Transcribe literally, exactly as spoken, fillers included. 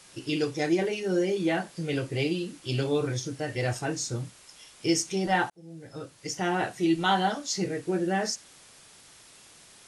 y lo que había leído de ella, que me lo creí y luego resulta que era falso, es que era un, estaba filmada, si recuerdas,